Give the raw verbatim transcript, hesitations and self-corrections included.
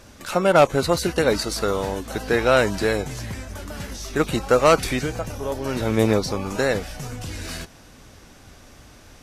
카메라 앞에 섰을 때가 있었어요. 그때가 이제 이렇게 있다가 뒤를 딱 돌아보는 장면이었었는데